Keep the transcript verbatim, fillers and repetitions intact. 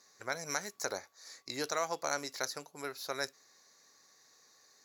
hermanas maestras, y yo trabajo para administración con personas.